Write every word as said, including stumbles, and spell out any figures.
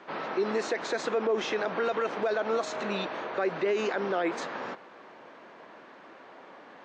In this excess of emotion, and blubbereth well and lustily by day and night.